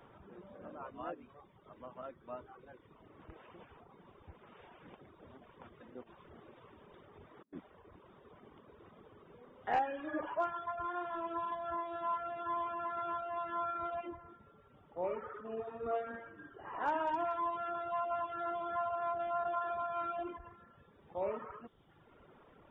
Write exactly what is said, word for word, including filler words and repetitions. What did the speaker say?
الله أكبر. الحق